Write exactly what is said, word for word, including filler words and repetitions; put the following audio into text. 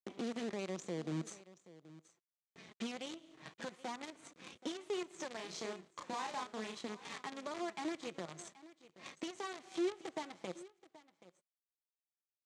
even greater savings. Beauty, performance, easy installation, quiet operation, and lower energy bills. These are a few of the benefits